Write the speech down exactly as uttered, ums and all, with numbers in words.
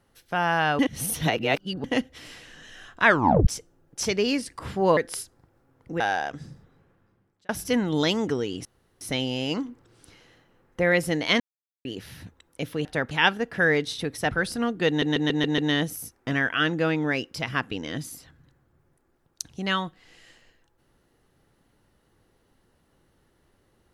All right. Today's quotes with uh, Justin Langley saying, there is an end to grief if we have the courage to accept personal goodness and our ongoing right to happiness. You know,